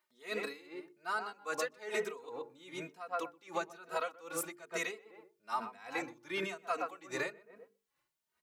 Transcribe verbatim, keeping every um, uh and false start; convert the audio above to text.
ಏನ್ರಿ ನಾನ್ ಬಜೆಟ್ ಹೇಳಿದ್ರು ನೀವ್ ಇಂಥ ತುಟ್ಟಿ ವಜ್ರದ ಹರಳು ತೋರಿಸ್ಲಿಕ್ಕತ್ತೀರಿ? ನಾ ಮ್ಯಾಲಿಂದ ಉದ್ರೀನಿ ಅಂತ ಅನ್ಕೊಂಡಿದ್ದೀರೇ?